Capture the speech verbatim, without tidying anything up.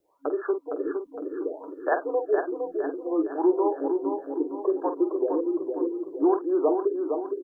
আমি সত্যি এখনো এখনো পুরনো পুরনো পুরনো পদ্ধতি